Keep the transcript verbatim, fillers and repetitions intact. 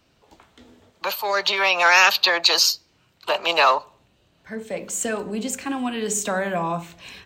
before, during, or after, just let me know. Perfect. So we just kind of wanted to start it off